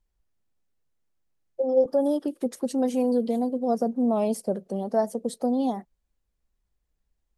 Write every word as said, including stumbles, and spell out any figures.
तो ये तो नहीं है कि कुछ कुछ मशीन्स होती है ना कि बहुत ज्यादा नॉइस करती हैं, तो ऐसा कुछ तो नहीं है।